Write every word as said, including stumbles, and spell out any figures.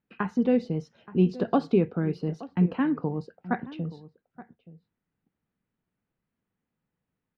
Acidosis leads to osteoporosis and can cause fractures.